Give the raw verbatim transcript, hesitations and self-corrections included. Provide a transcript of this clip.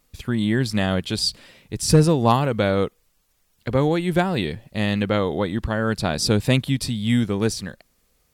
three years now, it just it says a lot about about what you value and about what you prioritize. So thank you to you, the listener.